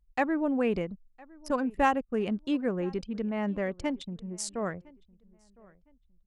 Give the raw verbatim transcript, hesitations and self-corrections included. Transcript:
Everyone waited. So emphatically and eagerly did he demand their attention to his story.